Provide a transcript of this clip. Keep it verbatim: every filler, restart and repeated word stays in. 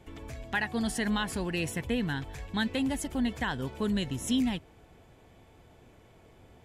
Para conocer más sobre este tema, manténgase conectado con Medicina y